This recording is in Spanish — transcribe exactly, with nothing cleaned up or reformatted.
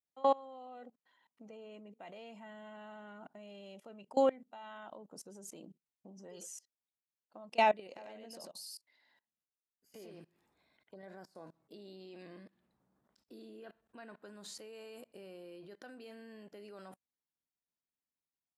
De mi pareja, eh, fue mi culpa o cosas así. Sí, Entonces, como que abrir abrirle los ojos. sí, tienes razón. Y, mm, y, ah, bueno, pues no sé, eh, yo también te digo, no